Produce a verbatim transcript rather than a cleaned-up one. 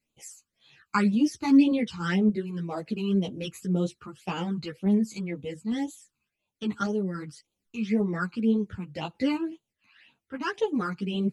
Are you spending your time doing the marketing that makes the most profound difference in your business? In other words, is your marketing productive? Productive marketing